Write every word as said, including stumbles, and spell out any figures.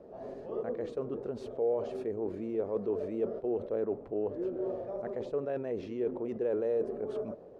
na questão do transporte, ferrovia, rodovia, porto, aeroporto, na questão da energia com hidrelétricas, com